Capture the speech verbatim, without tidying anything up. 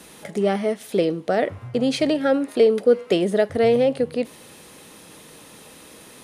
रख दिया है फ्लेम पर। इनिशियली हम फ्लेम को तेज़ रख रहे हैं क्योंकि